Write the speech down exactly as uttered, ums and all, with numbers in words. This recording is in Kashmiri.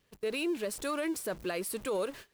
بہترین ریسٹورنٹ سپلائی سٹور